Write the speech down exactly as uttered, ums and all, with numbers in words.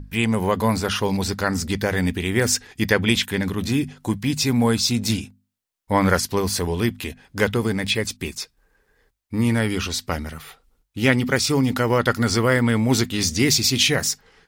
Прямо в вагон зашел музыкант с гитарой наперевес и табличкой на груди «Купите мой си ди». Он расплылся в улыбке, готовый начать петь. Ненавижу спамеров. Я не просил никого о так называемой музыке здесь и сейчас.